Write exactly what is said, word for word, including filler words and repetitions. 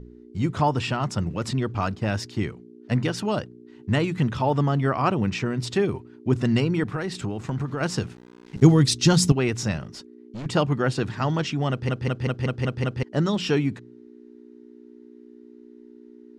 You call the shots on what's in your podcast queue. And guess what? Now you can call them on your auto insurance too with the Name Your Price tool from Progressive. It works just the way it sounds. You tell Progressive how much you want to pay, pay, pay, pay, pay, pay, pay, and they'll show you.